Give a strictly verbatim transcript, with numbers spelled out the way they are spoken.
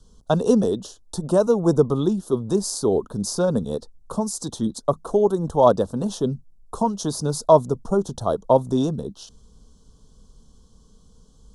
An image, together with a belief of this sort concerning it, constitutes, according to our definition, consciousness of the prototype of the image.